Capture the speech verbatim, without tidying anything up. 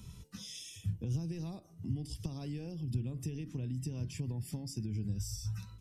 Ravera montre par ailleurs de l'intérêt pour la littérature d'enfance et de jeunesse.